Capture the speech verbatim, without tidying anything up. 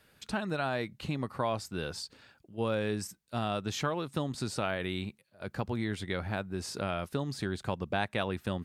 The time that I came across this was uh, the Charlotte Film Society a couple years ago had this uh, film series called the Back Alley Film